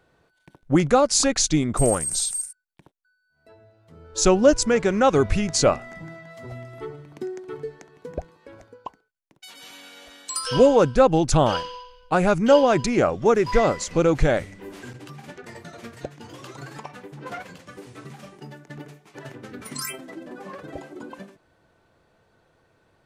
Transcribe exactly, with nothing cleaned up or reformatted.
We got sixteen coins. So let's make another pizza. Whoa, a double time. I have no idea what it does, but okay.